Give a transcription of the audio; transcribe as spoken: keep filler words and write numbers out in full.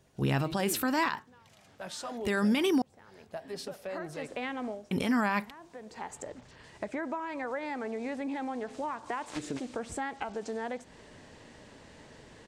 we have a place for that. There are many more that this offends animals and interact have been tested. If you're buying a ram and you're using him on your flock, that's fifty percent of the genetics.